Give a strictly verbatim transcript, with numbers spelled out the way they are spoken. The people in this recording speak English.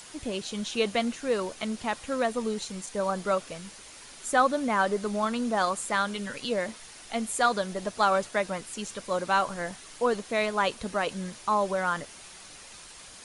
temptation she had been true, and kept her resolution still unbroken. Seldom now did the warning bells sound in her ear, and seldom did the flower's fragrance cease to float about her, or the fairy light to brighten all whereon it